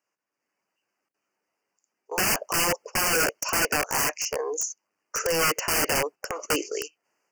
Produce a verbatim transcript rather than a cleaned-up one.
Not all quiet tidal actions clear tidal completely.